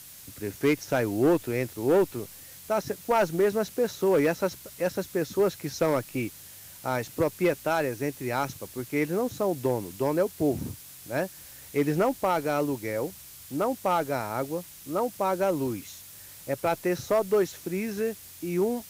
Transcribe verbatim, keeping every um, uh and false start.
o prefeito, sai o outro, entra o outro, está com as mesmas pessoas. E essas, essas pessoas que são aqui as proprietárias, entre aspas, porque eles não são o dono, o dono é o povo, né? Eles não pagam aluguel, não pagam água, não pagam luz. É para ter só dois freezer e um